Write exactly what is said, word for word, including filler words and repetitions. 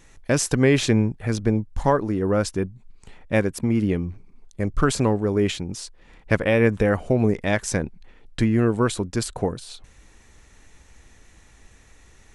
Estimation has been partly arrested at its medium, and personal relations have added their homely accent to universal discourse.